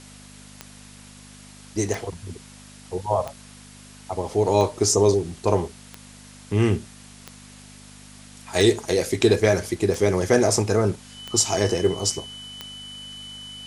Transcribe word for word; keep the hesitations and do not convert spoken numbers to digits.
دي دي حوار حوار عبد الغفور، اه قصه برضه محترمه. امم حقيقة حقيقة في كده فعلا، في كده فعلا، وهي فعلا اصلا تقريبا قصه حقيقيه تقريبا اصلا.